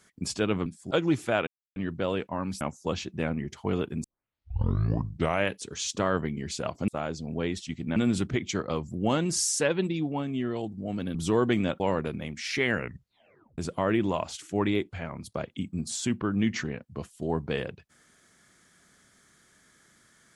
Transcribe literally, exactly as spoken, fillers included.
Instead of an ugly fat on your belly, arms now flush it down your toilet. And diets are starving yourself and size and waist. You can. And then there's a picture of one seventy-one-year-old woman absorbing that Florida named Sharon has already lost forty-eight pounds by eating super nutrient before bed.